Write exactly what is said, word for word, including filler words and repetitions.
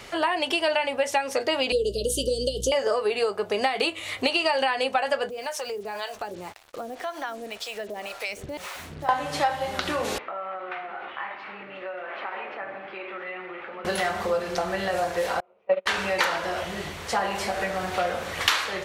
நிக்கி கல்ராணி பேசுறாங்கன்னு சொல்லிட்டு வீடியோட கடைசிக்கு வந்தாச்சு. ஏதோ வீடியோக்கு பின்னாடி நிக்கி கல்ராணி படத்தை பத்தி என்ன சொல்லியிருக்காங்கன்னு பாருங்க. வணக்கம், நான் உங்க நிக்கி கல்ராணி பேசுறேன். சார்லி சாப்ளின் டூ ஆக்சுவலி நீங்க சார்லி சாப்ளின் கேட்டோடனே உங்களுக்கு முதல்ல எனக்கு ஒரு தமிழ்ல வந்து தேர்ட்டீன் இயர்ஸ் வந்து சார்லி சாப்ளின் ஒன் படம்.